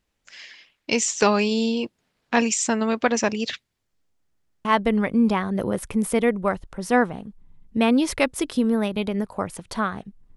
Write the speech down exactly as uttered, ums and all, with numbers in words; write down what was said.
Estoy alistándome para salir. Had been written down that was considered worth preserving. Manuscripts accumulated in the course of time.